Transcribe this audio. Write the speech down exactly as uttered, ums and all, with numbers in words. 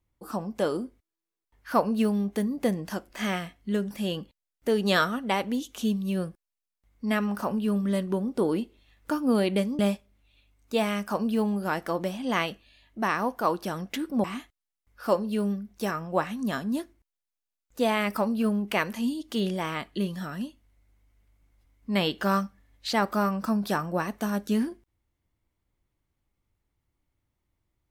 Khổng Tử. Khổng Dung tính tình thật thà, lương thiện, từ nhỏ đã biết khiêm nhường. Năm Khổng Dung lên bốn tuổi, có người đến lê. Cha Khổng Dung gọi cậu bé lại, bảo cậu chọn trước một quả. Khổng Dung chọn quả nhỏ nhất. Cha Khổng Dung cảm thấy kỳ lạ, liền hỏi: Này con, sao con không chọn quả to chứ?